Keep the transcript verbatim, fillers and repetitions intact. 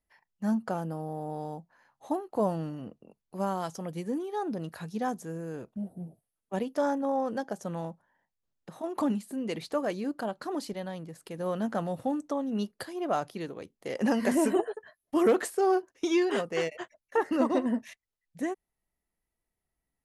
なんかあのー香港はそのディズニーランドに限らず、うんうん。割とあの、なんかその、香港に住んでる人が言うからかもしれないんですけど、なんかもう本当にみっかいいれば飽きるとか言って、なんかすごいボロクソ言うので、あの、全